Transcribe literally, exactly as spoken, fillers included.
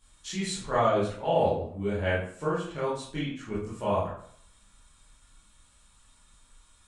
She surprised all who had first held speech with the Father.